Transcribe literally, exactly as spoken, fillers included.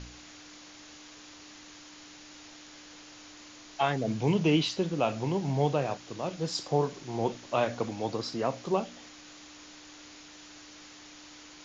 Aynen bunu değiştirdiler. Bunu moda yaptılar ve spor mod ayakkabı modası yaptılar.